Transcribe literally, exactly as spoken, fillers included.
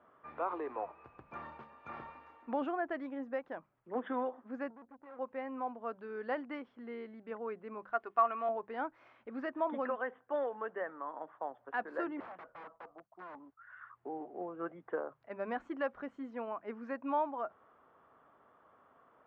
Parlement. Bonjour Nathalie Griesbeck. Bonjour. Vous êtes députée européenne, membre de l'A L D E, les libéraux et démocrates au Parlement européen, et vous êtes membre... Qui correspond au MoDem hein, en France. Parce Absolument. Que l'A L D E, ça ne parle pas beaucoup aux, aux auditeurs. Eh ben, merci de la précision. Et vous êtes membre...